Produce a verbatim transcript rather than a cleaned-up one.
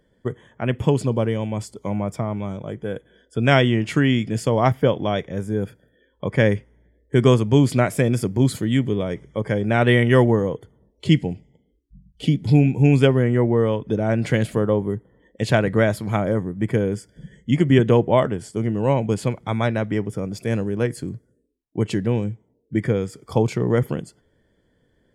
I didn't post nobody on my on my timeline like that. So now you're intrigued, and so I felt like as if, okay, here goes a boost. Not saying it's a boost for you, but like, okay, now they're in your world. Keep them. Keep whom who's ever in your world that I hadn't transferred over, and try to grasp them however, because you could be a dope artist. Don't get me wrong, but some I might not be able to understand or relate to what you're doing because cultural reference.